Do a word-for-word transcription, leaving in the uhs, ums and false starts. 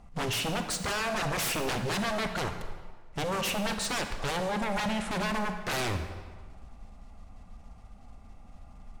When she looks down, I wish she would never look up. And when she looks up, I'm never ready for her to look down.